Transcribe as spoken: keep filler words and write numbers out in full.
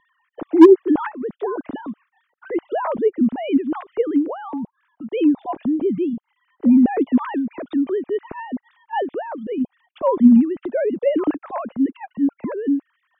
You tonight with doctor. Chris loudly complained of not feeling well, of being hot and dizzy, and you know tonight Captain Blizzard had, as loudly, told him he was to go to bed on a cot in the captain's cabin,